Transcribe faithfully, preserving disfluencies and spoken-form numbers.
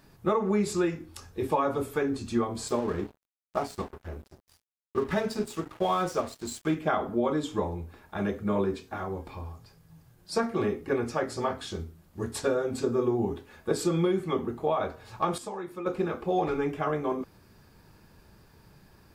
Not a Weasley, if I have offended you, I'm sorry. That's not repentance. Repentance requires us to speak out what is wrong and acknowledge our part. Secondly, it's going to take some action. Return to the Lord. There's some movement required. I'm sorry for looking at porn and then carrying on.